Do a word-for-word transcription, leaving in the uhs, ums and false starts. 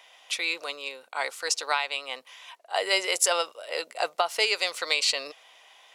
tree when you are first arriving, and uh, it's a, a buffet of information.